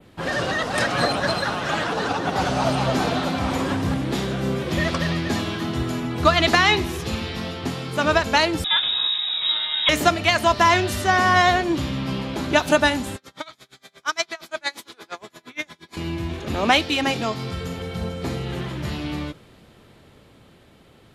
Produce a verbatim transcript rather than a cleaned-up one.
Got any bounce? Some of it bounce. If something gets all bouncing, you up for a bounce? I might be up for a bounce. I don't know. You? Don't know. Might be. I might not.